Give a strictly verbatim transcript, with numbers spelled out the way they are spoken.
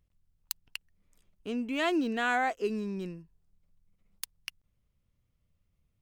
Ndua nyinara enyinyin.